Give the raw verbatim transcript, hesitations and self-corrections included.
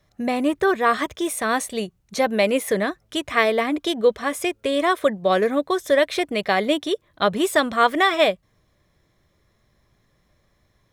मैंने तो राहत की सांस ली जब मैंने सुना कि थाईलैंड की गुफा से तेरह फुटबॉलरों को सुरक्षित निकालने की अभी संभावना है।